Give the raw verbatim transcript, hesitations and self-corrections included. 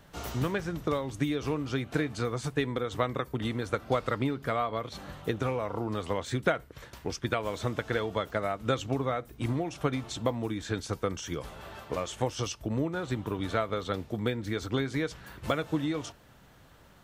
Només entre els dies onze i tretze de setembre es van recollir més de quatre mil cadàvers entre les runes de la ciutat. L'Hospital de la Santa Creu va quedar desbordat i molts ferits van morir sense atenció. Les fosses comunes, improvisades en convents i esglésies, van acollir els